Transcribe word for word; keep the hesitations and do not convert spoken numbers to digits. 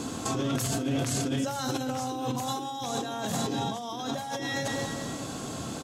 زهرا مادر مادر